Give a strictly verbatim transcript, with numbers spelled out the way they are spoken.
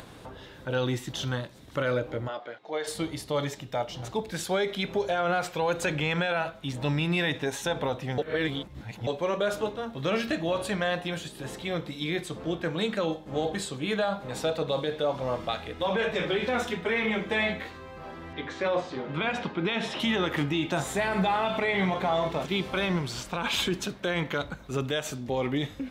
realistične, prelepe mape koje su istorijski tačne. Skupite svoju ekipu, evo nas trojica gamera, izdominirajte sve protivnike. Potpuno besplatno. Podržite Gocu i mene time što ćete skinuti igricu putem linka u opisu videa, jer sve to dobijete ogroman paket. Dobijate britanski premium tank Excelsior, dvesta pedeset hiljada kredita, sedam dana premium akaunta, tri premium zastrašujuća tanka za deset borbi.